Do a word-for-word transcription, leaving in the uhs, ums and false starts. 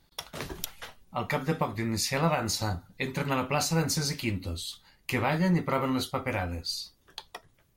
Al cap de poc d'iniciar la dansa, entren a la plaça dansers i quintos, que ballen i proven les paperades.